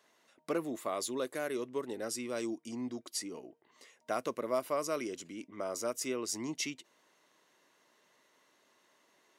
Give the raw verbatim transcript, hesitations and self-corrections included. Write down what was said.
Prvú fázu lekári odborne nazývajú indukciou. Táto prvá fáza liečby má za cieľ zničiť